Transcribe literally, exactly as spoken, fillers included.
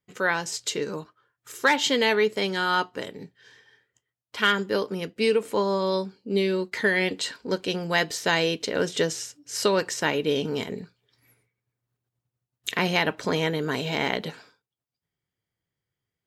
for us to freshen everything up, and Tom built me a beautiful new current looking website. It was just so exciting, and I had a plan in my head.